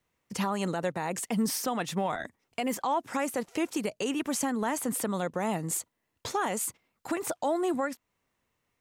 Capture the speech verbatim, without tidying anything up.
Italian leather bags, and so much more. And is all priced at fifty to eighty percent less than similar brands. Plus, Quince only works...